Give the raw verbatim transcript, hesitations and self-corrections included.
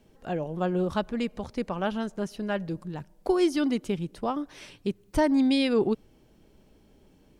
Alors, on va le rappeler, porté par l'Agence nationale de la cohésion des territoires, est animé au